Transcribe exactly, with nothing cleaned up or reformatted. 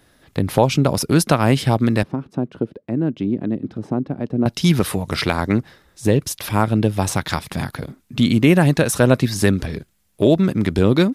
Denn Forschende aus Österreich haben in der Fachzeitschrift Energy eine interessante Alternative vorgeschlagen: selbstfahrende Wasserkraftwerke. Die Idee dahinter ist relativ simpel. Oben im Gebirge